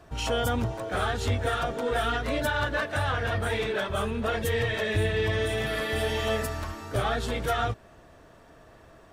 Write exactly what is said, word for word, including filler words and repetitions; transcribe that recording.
अक्षरं काशिकापुराधिनाथ कालभैरवं भजे काशिका